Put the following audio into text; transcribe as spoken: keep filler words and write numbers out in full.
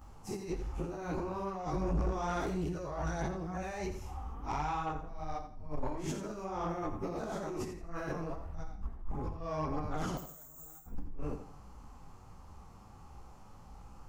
আর